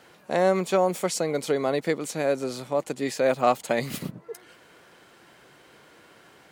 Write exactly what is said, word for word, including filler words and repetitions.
Um, John, first thing going through many people's heads is, what did you say at half time?